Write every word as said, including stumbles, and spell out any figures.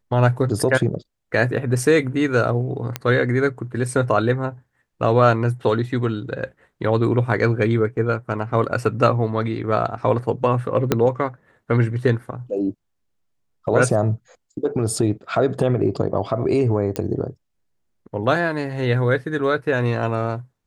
ما انا كنت بالظبط كانت في ناس. كانت احداثيه جديده او طريقه جديده كنت لسه متعلمها. لو بقى الناس بتوع اليوتيوب ال- يقعدوا يقولوا حاجات غريبه كده، فانا احاول اصدقهم واجي بقى احاول اطبقها في ارض الواقع، فمش بتنفع. طيب خلاص بس يا عم، سيبك من الصيد، حابب تعمل ايه طيب، او حابب ايه هوايتك دلوقتي؟ والله يعني هي هوايتي دلوقتي، يعني انا